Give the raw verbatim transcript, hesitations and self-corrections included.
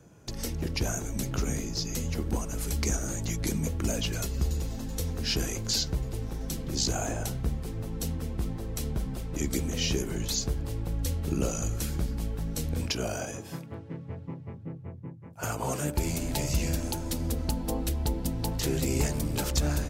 You're driving me crazy, you're one of a kind. You give me pleasure, shakes, desire. You give me shivers, love, and drive. I wanna be with you to the end of time.